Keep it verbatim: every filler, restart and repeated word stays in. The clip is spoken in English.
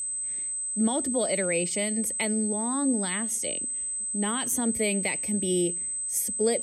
multiple iterations and long lasting, not something that can be split